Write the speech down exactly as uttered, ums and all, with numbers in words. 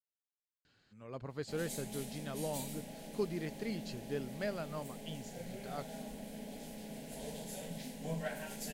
La professoressa Georgina Long, co-direttrice del Melanoma Institute.